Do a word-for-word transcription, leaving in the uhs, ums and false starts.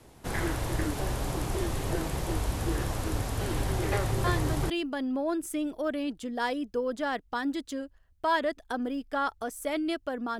प्रधानमंत्री मनमोहन सिंह होरें जुलाई दो ज्हार पंज च भारत अमरीका असैन्य परमाणु